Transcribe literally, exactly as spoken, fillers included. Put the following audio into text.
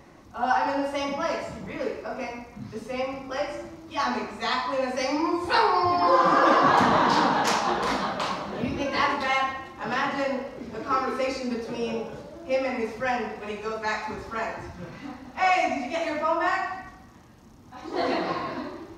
Uh, I'm in the same place. Really? Okay. The same place? Yeah, I'm exactly in the same. You think that's bad? Imagine the conversation between him and his friend when he goes back to his friends. Hey, did you get your phone back?